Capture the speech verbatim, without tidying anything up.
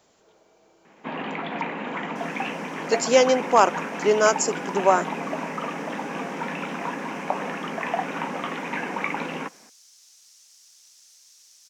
Татьянин парк, тринадцать к два.